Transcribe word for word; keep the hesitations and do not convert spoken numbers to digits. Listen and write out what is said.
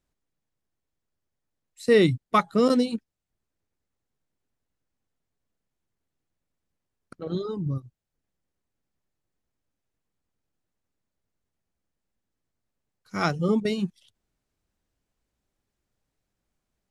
Sei. Bacana, hein? Caramba. Caramba, hein?